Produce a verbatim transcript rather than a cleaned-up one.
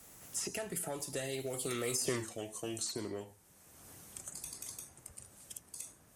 She can be found today working in mainstream Hong Kong cinema.